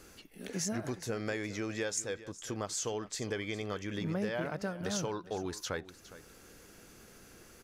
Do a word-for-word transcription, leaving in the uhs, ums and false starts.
You put uh, maybe you just uh, put too much salt in the beginning, or you leave maybe, it there. I don't know. The salt always try to.